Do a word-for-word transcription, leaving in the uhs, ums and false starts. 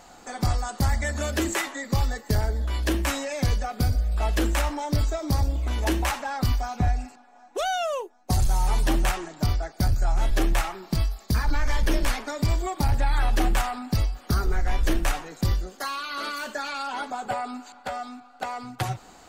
Terbalatake jodi siti kolekkan Diye jaben Kake saman saman Tunggal padam padam Woo! Padam padam Data kaca padam Amaga cina ko bubu pada padam Amaga cina de susu kaca padam Tam tam